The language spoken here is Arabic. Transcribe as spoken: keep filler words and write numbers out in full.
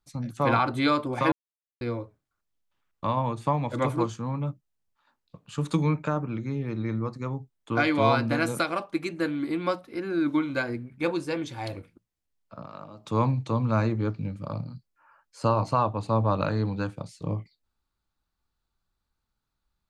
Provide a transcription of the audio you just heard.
أصلا في دفاعه العرضيات، هو حلو دفاعه في العرضيات. اه دفاعه مفتوح المفروض. برشلونة. شفت جون الكعب اللي جه اللي الواد جابه ايوه، ترام ده ده انا ده استغربت جدا من ايه المط... ايه الجول ده جابه ازاي مش عارف. آه ترام ترام لعيب يا ابني. ف صعب صعبة صعبة على أي مدافع الصراحة.